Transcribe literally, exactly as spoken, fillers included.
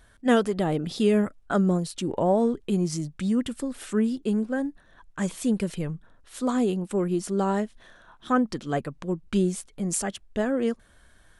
Now that I am here amongst you all in this beautiful free England, I think of him flying for his life, hunted like a poor beast in such peril.